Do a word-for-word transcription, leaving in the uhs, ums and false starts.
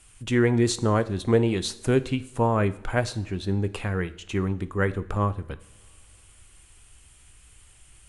During this night, as many as thirty-five passengers in the carriage during the greater part of it.